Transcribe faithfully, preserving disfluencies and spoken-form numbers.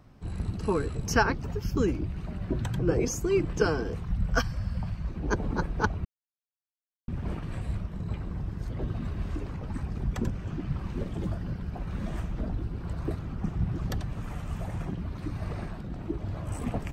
Port attack the fleet. Nicely done.